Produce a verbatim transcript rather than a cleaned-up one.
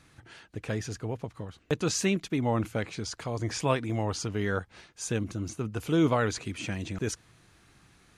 the cases go up, of course. It does seem to be more infectious, causing slightly more severe symptoms. The, the flu virus keeps changing. This